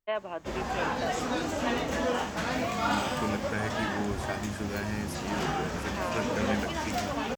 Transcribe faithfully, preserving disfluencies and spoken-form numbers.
क्या बहादुरी से उल्टा देती है। आपको लगता है कि वो शादीशुदा हैं इसलिए वो आपसे हाँ, नफ़रत करने लगती हैं?